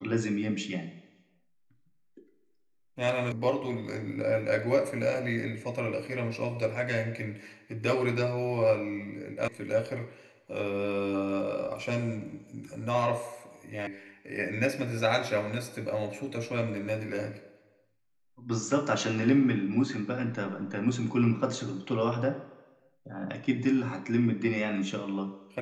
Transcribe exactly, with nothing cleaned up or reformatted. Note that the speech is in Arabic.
لازم يمشي يعني. يعني أنا برضو ال- ال- الأجواء في الأهلي الفترة الأخيرة مش أفضل حاجة. يمكن الدوري ده هو ال- الأهلي في الآخر، آه، عشان نعرف يعني الناس ما تزعلش أو الناس تبقى مبسوطة شوية من النادي الأهلي. بالظبط، عشان نلم الموسم بقى. انت انت الموسم كله ما خدتش غير بطولة واحدة، يعني اكيد دي اللي هتلم الدنيا يعني ان شاء الله.